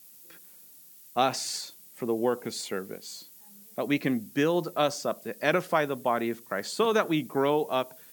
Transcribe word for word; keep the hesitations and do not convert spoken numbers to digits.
us for the work of service. That we can build us up to edify the body of Christ so that we grow up